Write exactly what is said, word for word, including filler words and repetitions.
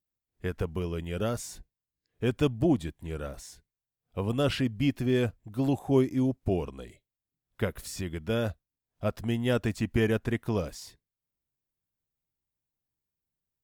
Это было не раз, это будет не раз. В нашей битве глухой и упорной. Как всегда, от меня ты теперь отреклась.